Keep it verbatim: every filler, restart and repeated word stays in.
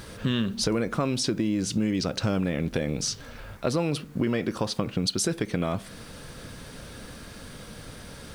Hmm. So when it comes to these movies like Terminator and things, as long as we make the cost function specific enough,